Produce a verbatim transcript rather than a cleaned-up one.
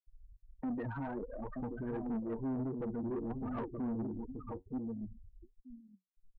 and the high of the Lord, the holy of the Lord,